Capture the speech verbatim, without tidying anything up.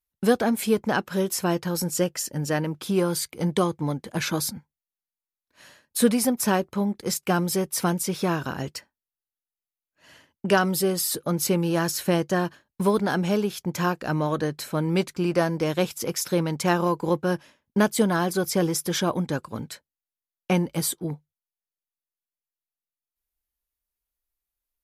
wird am vierten April zweitausendsechs in seinem Kiosk in Dortmund erschossen. Zu diesem Zeitpunkt ist Gamze zwanzig Jahre alt. Gamzes und Semihas Väter wurden am helllichten Tag ermordet von Mitgliedern der rechtsextremen Terrorgruppe Nationalsozialistischer Untergrund, N S U.